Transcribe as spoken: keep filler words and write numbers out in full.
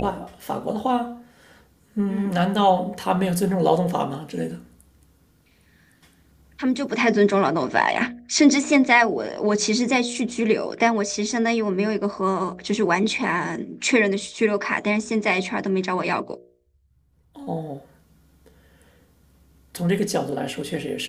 哇，法国的话，嗯，难道他没有尊重劳动法吗之类的？他们就不太尊重劳动法呀，甚至现在我我其实在去居留，但我其实相当于我没有一个和就是完全确认的居留卡，但是现在 H R 都没找我要过。哦，从这个角度来说，确实也是。